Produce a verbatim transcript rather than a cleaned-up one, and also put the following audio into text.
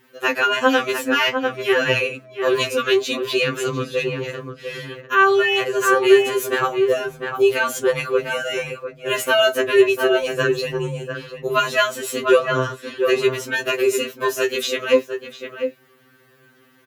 tak ale hele, my jsme měli o něco menší příjem samozřejmě, ale zase nejezdili jsme autem, nikam jsme nechodili, restaurace byly víceméně zavřený, uvařil jsi si doma, takže my jsme taky si v podstatě všimli,